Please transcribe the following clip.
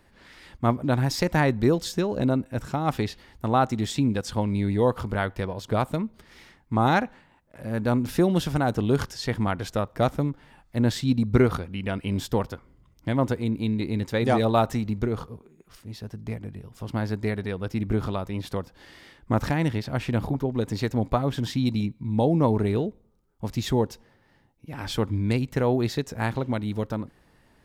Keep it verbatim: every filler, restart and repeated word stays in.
Maar dan zet hij het beeld stil en dan het gaaf is, dan laat hij dus zien dat ze gewoon New York gebruikt hebben als Gotham. Maar uh, dan filmen ze vanuit de lucht, zeg maar, de stad Gotham. En dan zie je die bruggen die dan instorten. He, want in, in, de, in het tweede ja. deel laat hij die brug... Of is dat het derde deel? Volgens mij is het het derde deel dat hij die bruggen laat instorten. Maar het geinige is, als je dan goed oplet en zet hem op pauze, dan zie je die monorail, of die soort, ja, soort metro is het eigenlijk, maar die wordt dan